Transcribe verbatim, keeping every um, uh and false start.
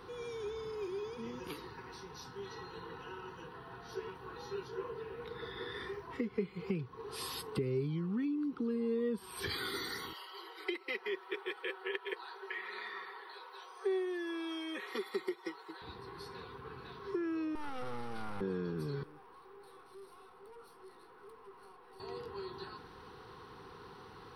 Hey, hey, hey, hey, stay ringless.